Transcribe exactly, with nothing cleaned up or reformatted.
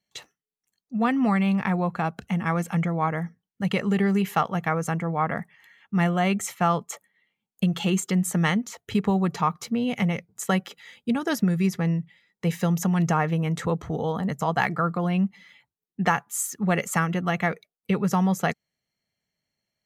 One morning I woke up and I was underwater. Like it literally felt like I was underwater. My legs felt encased in cement. People would talk to me and it's like, you know those movies when they film someone diving into a pool and it's all that gurgling? That's what it sounded like. I, it was almost like